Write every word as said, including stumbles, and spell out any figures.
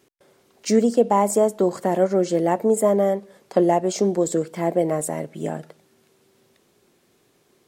جوری که بعضی از دخترها رژ لب میزنن تا لبشون بزرگتر به نظر بیاد.